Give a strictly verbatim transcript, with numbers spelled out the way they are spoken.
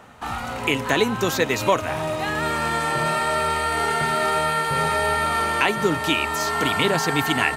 El talento se desborda. Idol Kids, primera semifinal.